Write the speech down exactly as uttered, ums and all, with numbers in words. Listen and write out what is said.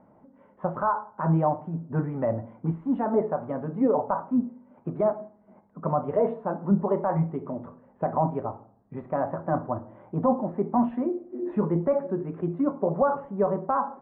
ça sera anéanti de lui-même. Mais si jamais ça vient de Dieu, en partie, eh bien, comment dirais-je, ça, vous ne pourrez pas lutter contre. Ça grandira jusqu'à un certain point. Et donc on s'est penché sur des textes d'Écriture pour voir s'il n'y aurait pas